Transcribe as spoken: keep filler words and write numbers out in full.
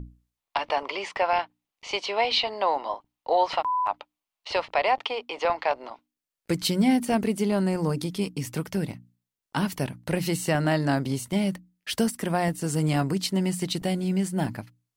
От английского situation normal, all fuck up. Все в порядке, идем ко дну. Подчиняется определенной логике и структуре. Автор профессионально объясняет, что скрывается за необычными сочетаниями знаков,